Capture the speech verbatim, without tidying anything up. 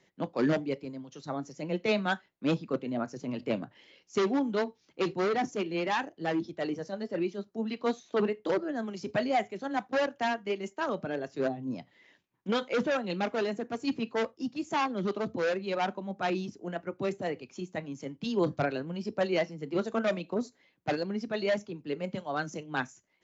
¿no? Colombia tiene muchos avances en el tema, México tiene avances en el tema. Segundo, el poder acelerar la digitalización de servicios públicos, sobre todo en las municipalidades, que son la puerta del Estado para la ciudadanía. No, eso en el marco de la Alianza del Pacífico, y quizá nosotros poder llevar como país una propuesta de que existan incentivos para las municipalidades, incentivos económicos para las municipalidades que implementen o avancen más